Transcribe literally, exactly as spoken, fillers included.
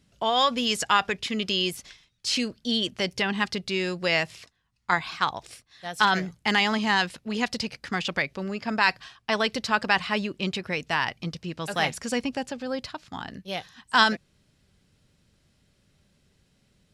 all these opportunities to eat that don't have to do with our health. That's um, true. And I only have, we have to take a commercial break. But when we come back, I like to talk about how you integrate that into people's okay. lives, because I think that's a really tough one. Yeah. Um,